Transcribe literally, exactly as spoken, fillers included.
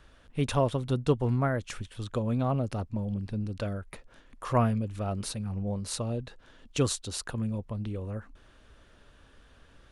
He thought of the double march which was going on at that moment in the dark, crime advancing on one side, justice coming up on the other.